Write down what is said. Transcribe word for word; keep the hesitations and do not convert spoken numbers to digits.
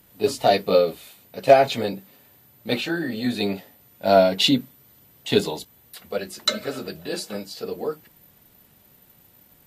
this type of attachment, make sure you're using uh, cheap chisels. But it's because of the distance to the work